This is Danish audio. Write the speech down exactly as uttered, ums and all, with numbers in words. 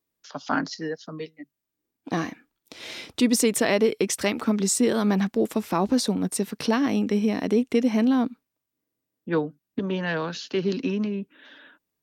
fra farens side af familien. Nej. Dybest set så er det ekstremt kompliceret, og man har brug for fagpersoner til at forklare en det her. Er det ikke det, det handler om? Jo, det mener jeg også. Det er helt enig i.